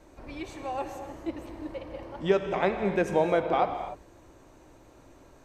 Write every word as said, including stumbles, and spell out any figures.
Wie schwarz ist leer? Ja, danke, das war mein Papa.